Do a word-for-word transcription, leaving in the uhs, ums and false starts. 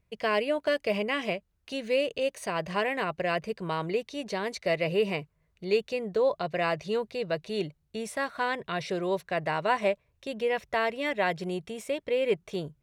अधिकारियों का कहना है कि वे एक साधारण आपराधिक मामले की जांच कर रहे हैं, लेकिन दो अपराधियों के वकील ईसा खान आशुरोव का दावा है कि गिरफ्तारियां राजनीति से प्रेरित थीं।